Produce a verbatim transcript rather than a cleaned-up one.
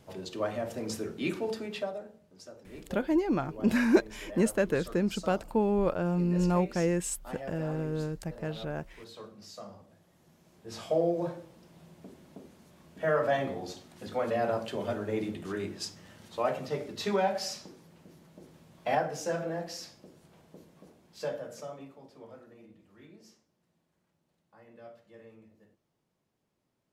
Trochę nie ma. Niestety w tym przypadku um, nauka jest e, taka, że pair of angles is going to add up to one hundred eighty degrees. So I can take the two x, add the seven x, set that sum equal to one hundred eighty degrees. I end up getting the